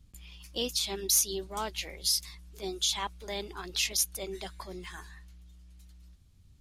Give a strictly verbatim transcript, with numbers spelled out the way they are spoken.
H. M. C. Rogers, then chaplain on Tristan da Cunha.